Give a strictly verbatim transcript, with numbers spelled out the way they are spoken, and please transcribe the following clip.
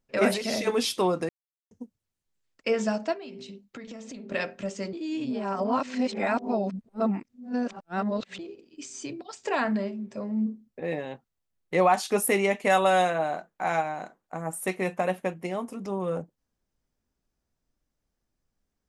Eu Existimos acho que é... todas. Exatamente. Porque, assim, pra, pra ser... E ela vamos se mostrar, né? Então... É. Eu acho que eu seria aquela... A, a secretária fica dentro do...